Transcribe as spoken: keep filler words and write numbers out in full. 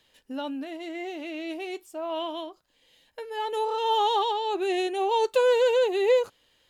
לנצח, והנורא בנותך